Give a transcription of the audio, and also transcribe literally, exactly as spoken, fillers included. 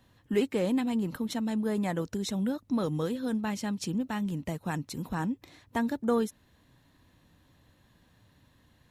Lũy kế năm hai nghìn không trăm hai mươi, nhà đầu tư trong nước mở mới hơn ba trăm chín mươi ba nghìn tài khoản chứng khoán, tăng gấp đôi.